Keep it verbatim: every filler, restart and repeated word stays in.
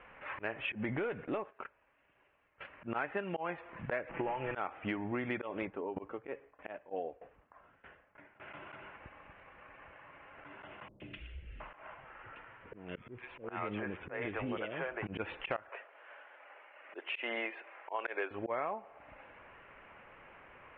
That should be good. Look. Nice and moist. That's long enough. You really don't need to overcook it at all. Now, at this stage, I'm going to turn it and just chuck the cheese on it as well.